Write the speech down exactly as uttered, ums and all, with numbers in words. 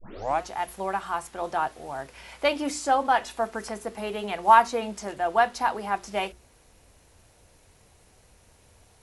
Watch at florida hospital dot org. Thank you so much for participating and watching to the web chat we have today.